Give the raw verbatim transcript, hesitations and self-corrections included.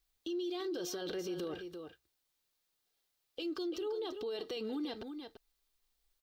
y mirando a su alrededor, encontró una puerta en una